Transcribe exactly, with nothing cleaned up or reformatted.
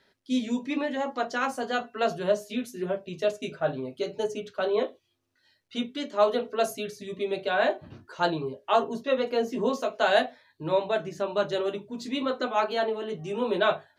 कि यूपी में जो है पचास हजार प्लस जो है सीट्स जो है टीचर्स की खाली हैं। कितने सीट खाली हैं? Fifty thousand plus seats UP में क्या है? खाली हैं। और उस पर वैकेंसी हो सकता है नवंबर, दिसंबर, जनवरी, कुछ भी मतलब आगे आने वाले दिनों में ना